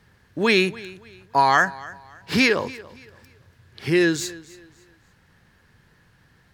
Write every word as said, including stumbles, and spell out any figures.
we are healed. His